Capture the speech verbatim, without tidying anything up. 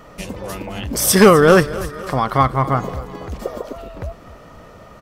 The wrong way. Still, really? Come on, come on, come on, come on.